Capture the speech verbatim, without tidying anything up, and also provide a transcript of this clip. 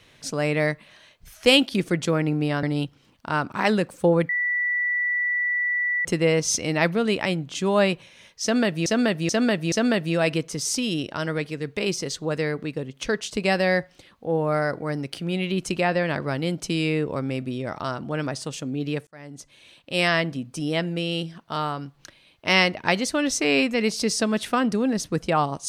later. Thank you for joining me on the journey. Um, I look forward to this, and I really I enjoy some of you, some of you, some of you, some of you I get to see on a regular basis, whether we go to church together or we're in the community together and I run into you, or maybe you're um, one of my social media friends and you D M me. Um, and I just want to say that it's just so much fun doing this with y'all.